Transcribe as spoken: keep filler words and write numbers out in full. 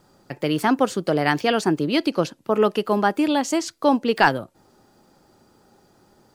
Se caracterizan por su tolerancia a los antibióticos, por lo que combatirlas es complicado.